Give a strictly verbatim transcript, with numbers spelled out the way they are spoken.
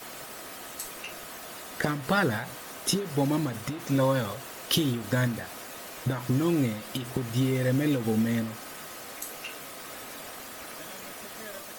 Kampala tie boma madit loyo ki Uganda, dok nonge iko diere me logo meno.